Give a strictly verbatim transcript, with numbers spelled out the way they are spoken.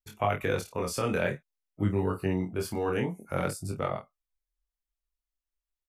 this podcast on a Sunday. We've been working this morning uh, since about